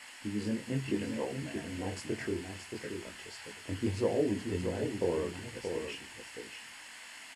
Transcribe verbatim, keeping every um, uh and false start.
He's an impudent old man, and that's the truth, that's the truth, and he has always been my authority.